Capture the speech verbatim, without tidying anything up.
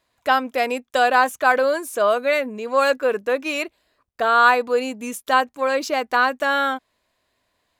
कामत्यांनी तरास काडून सगळें निवळ करतकीर काय बरीं दिसतात पळय शेतां आतां.